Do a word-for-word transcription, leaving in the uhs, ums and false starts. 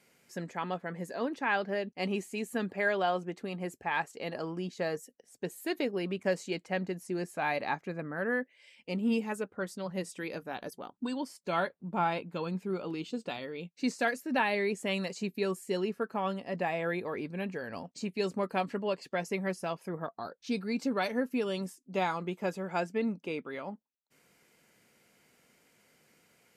some trauma from his own childhood, and he sees some parallels between his past and Alicia's, specifically because she attempted suicide after the murder, and he has a personal history of that as well. We will start by going through Alicia's diary. She starts the diary saying that she feels silly for calling it a diary or even a journal. She feels more comfortable expressing herself through her art. She agreed to write her feelings down because her husband, Gabriel,